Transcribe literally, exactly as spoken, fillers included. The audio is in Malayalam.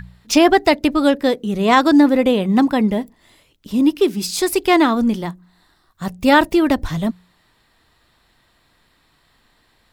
നിക്ഷേപത്തട്ടിപ്പുകൾക്ക് ഇരയാകുന്നവരുടെ എണ്ണം കണ്ട് എനിക്ക് വിശ്വസിക്കാനാവുന്നില്ല. അത്യാർത്തിയുടെ ഫലം.